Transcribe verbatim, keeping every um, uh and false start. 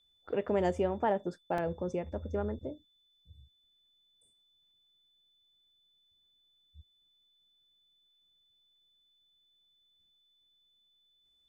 recomendación para, tus, para un concierto próximamente?